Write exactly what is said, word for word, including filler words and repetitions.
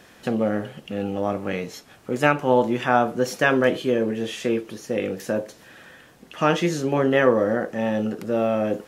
similar in a lot of ways. For example, you have the stem right here, which is shaped the same, except Ponshi's is more narrower, and the